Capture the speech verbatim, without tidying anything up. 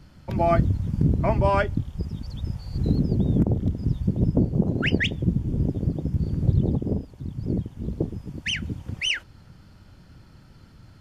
Homeboy, homeboy.